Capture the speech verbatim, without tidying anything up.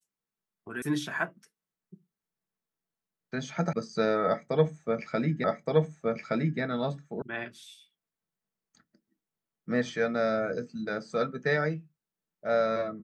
ورزين الشحات. مش حتى بس آه، احترف في الخليج يعني احترف في الخليج يعني انا اصلا في أوروبا. ماشي. ماشي. انا السؤال بتاعي آه